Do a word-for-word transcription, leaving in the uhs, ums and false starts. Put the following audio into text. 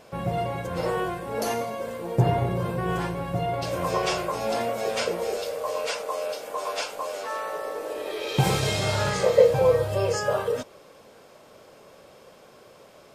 Sa tagpuro case ka.